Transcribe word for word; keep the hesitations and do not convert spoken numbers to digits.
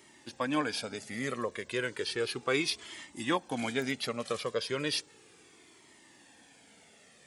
españoles a decidir lo que quieren que sea su país, y yo, como ya he dicho en otras ocasiones,